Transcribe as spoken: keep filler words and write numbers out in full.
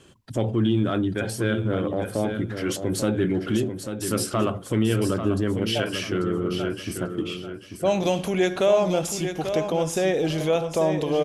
trampoline, anniversaire, euh, enfant, quelque chose comme ça, des mots-clés, ça sera la première ou la deuxième recherche euh, qui s'affiche. Donc, dans tous les cas, merci pour tes conseils et je vais attendre